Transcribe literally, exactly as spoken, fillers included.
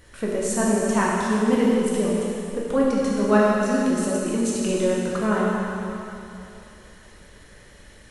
For this sudden attack he admitted his guilt, but pointed to the wife of Xuthus as the instigator of the crime.